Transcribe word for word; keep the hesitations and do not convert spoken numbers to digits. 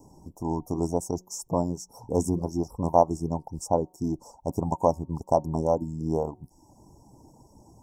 tu, todas essas questões, as energias renováveis irão começar aqui a ter uma cota de mercado maior e uh,